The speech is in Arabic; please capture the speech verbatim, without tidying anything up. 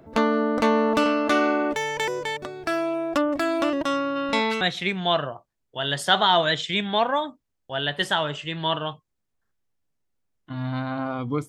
عشرين مرة ولا سبعة وعشرين مرة ولا تسعة وعشرين مرة؟ آه بص